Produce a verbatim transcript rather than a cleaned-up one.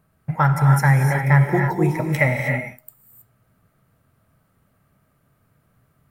ความจริงใจในการพูดคุยกับแขก